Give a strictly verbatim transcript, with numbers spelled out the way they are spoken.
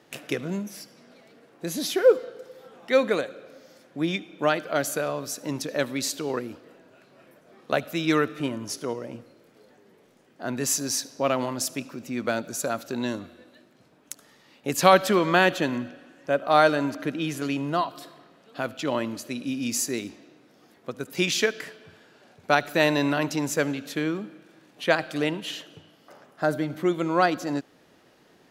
Gibbons. This is true. Google it. We write ourselves into every story, like the European story. And this is what I want to speak with you about this afternoon. It's hard to imagine that Ireland could easily not have joined the E E C. But the Taoiseach, back then in nineteen seventy-two, Jack Lynch, has been proven right in